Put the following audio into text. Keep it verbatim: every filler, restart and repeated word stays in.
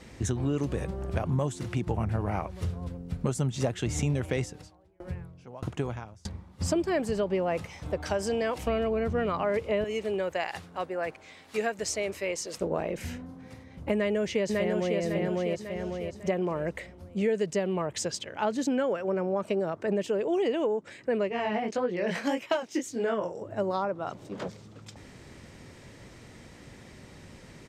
is a little bit about most of the people on her route. Most of them she's actually seen their faces. She'll walk up to a house. Sometimes it'll be like the cousin out front or whatever, and I'll, I'll even know that. I'll be like, you have the same face as the wife. And I know she has family, she has family, has family in Denmark. You're the Denmark sister. I'll just know it when I'm walking up, and then she'll be like, oh, hello. And I'm like, ah, I told you. Like, I'll just know a lot about people.